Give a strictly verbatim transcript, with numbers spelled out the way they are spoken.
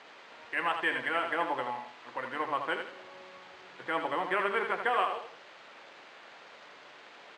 ¿Qué más tiene? Queda, queda un Pokémon. El cuarenta y uno Facel. Queda un Pokémon. Quiero vender cascada.